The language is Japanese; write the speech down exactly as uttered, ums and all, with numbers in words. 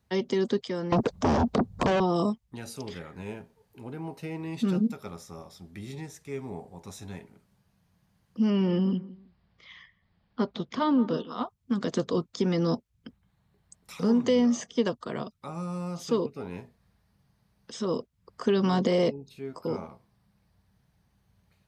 働いてる時はネクタイとか、いや、そうだよね。俺も定年しちゃったからさ、そのビジネス系もう渡せないのよ。うん。あとタンブラーなんかちょっと大きめの。タ運ンブラー。転好きだから、ああ、そういうこそとね。う、そう、車で、運転中こか。